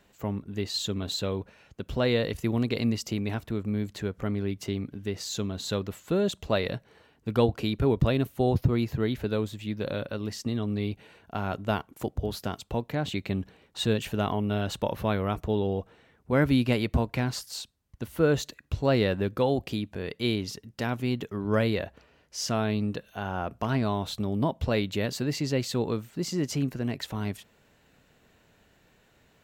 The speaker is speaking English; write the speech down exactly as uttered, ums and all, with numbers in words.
from this summer. So the player, if they want to get in this team, they have to have moved to a Premier League team this summer. So the first player, the goalkeeper, we're playing a four three three. For those of you that are, are listening on the uh, That Football Stats podcast, you can search for that on uh, Spotify or Apple or wherever you get your podcasts. The first player, the goalkeeper, is David Raya, signed uh, by Arsenal, not played yet. So this is a sort of this is a team for the next five.